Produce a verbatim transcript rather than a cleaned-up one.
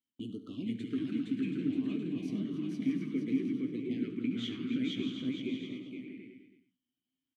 நீங்க காலேஜ் ஆறு மாசம் கேள்விப்பட்ட கேள்விப்பட்ட அப்படி